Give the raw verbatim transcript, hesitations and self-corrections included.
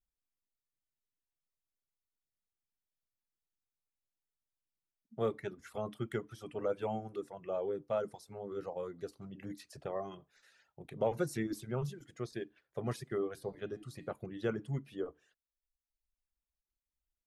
Ouais, ok, donc tu feras un truc euh, plus autour de la viande, enfin de la, ouais, pas forcément euh, genre euh, gastronomie de luxe, et cetera. Ok, bah en fait c'est c'est bien aussi parce que tu vois, c'est, enfin moi je sais que restaurant grillé et tout, c'est hyper convivial et tout, et puis euh,